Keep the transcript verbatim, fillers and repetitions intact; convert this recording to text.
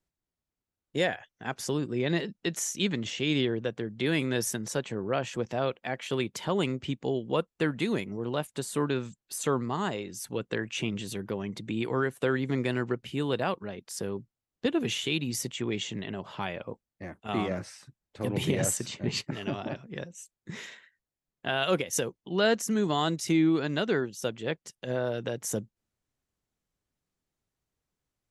Yeah, absolutely. And it, it's even shadier that they're doing this in such a rush without actually telling people what they're doing. We're left to sort of surmise what their changes are going to be, or if they're even going to repeal it outright. So, bit of a shady situation in Ohio. Yeah, um, B S. Total B S, B S situation in Ohio, yes. Uh, okay, so let's move on to another subject uh, that's a